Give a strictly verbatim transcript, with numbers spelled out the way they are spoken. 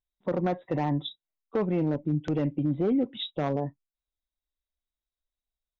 formats grans, cobrint la pintura amb pinzell o pistola.